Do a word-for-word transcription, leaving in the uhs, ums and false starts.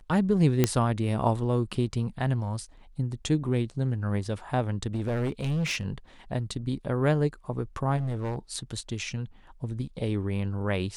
I believe this idea of locating animals in the two great luminaries of heaven to be very ancient and to be a relic of a primeval superstition of the Aryan race.